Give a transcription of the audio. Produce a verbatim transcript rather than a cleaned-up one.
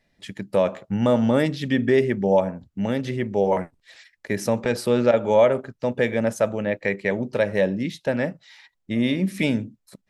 TikTok. Mamãe de bebê reborn, mãe de reborn, que são pessoas agora que estão pegando essa boneca aí que é ultra realista, né? E, enfim,